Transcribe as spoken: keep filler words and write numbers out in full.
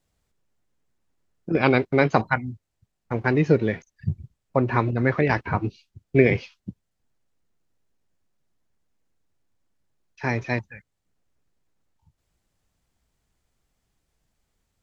อันนั้นอันนั้นสำคัญสำคัญที่สุดเลยคนทำจะไม่ค่อยอยากทำเหนื่อยใช่ใช่ใช่